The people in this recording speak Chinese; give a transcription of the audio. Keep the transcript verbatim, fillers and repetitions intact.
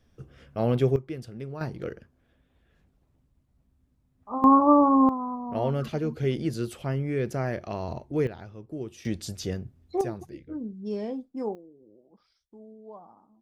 然后呢就会变成另外一个人。哦，然后呢他就可以一直穿越在呃未来和过去之间这样子的一个人。这也有书啊。